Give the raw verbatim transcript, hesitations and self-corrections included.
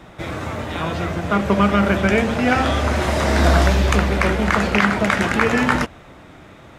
Vamos a intentar tomar la referencia para ver estos puntos que tienen.